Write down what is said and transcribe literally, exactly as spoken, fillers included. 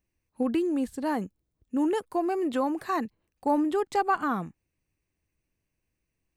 ᱦᱩᱰᱤᱧ ᱢᱤᱥᱨᱟᱧ, ᱱᱩᱱᱟᱹᱜ ᱠᱚᱢᱮᱢ ᱡᱚᱢ ᱠᱷᱟᱱ ᱠᱚᱢᱡᱳᱨ ᱪᱟᱵᱟᱜ ᱟᱢ ᱾